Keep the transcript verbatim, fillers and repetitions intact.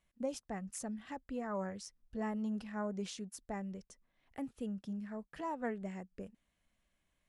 They spent some happy hours planning how they should spend it and thinking how clever they had been.